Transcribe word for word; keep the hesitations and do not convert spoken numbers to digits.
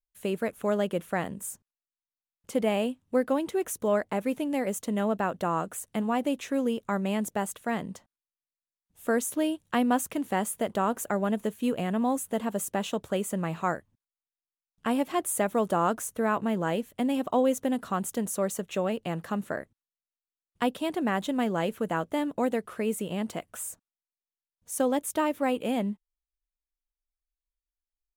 Favorite four-legged friends. Today, we're going to explore everything there is to know about dogs and why they truly are man's best friend. Firstly, I must confess that dogs are one of the few animals that have a special place in my heart. I have had several dogs throughout my life and they have always been a constant source of joy and comfort. I can't imagine my life without them or their crazy antics. So let's dive right in.